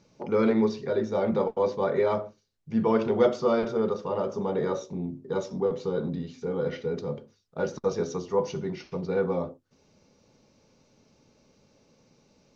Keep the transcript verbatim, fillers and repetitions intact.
Learning, muss ich ehrlich sagen, daraus war eher, wie baue ich eine Webseite? Das waren halt so meine ersten, ersten Webseiten, die ich selber erstellt habe, als dass jetzt das Dropshipping schon selber